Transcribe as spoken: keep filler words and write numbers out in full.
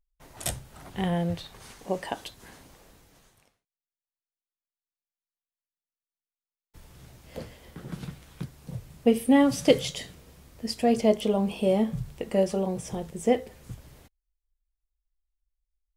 and we'll cut. We've now stitched the straight edge along here that goes alongside the zip.